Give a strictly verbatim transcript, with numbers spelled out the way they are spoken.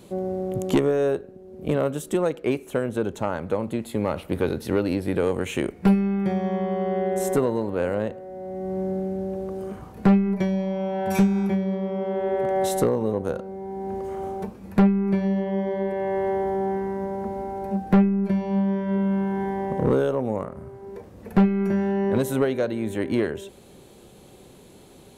Give it, you know, just do like eighth turns at a time. Don't do too much because it's really easy to overshoot. Still a little bit, right? Still a little bit. A little more. And this is where you got to use your ears.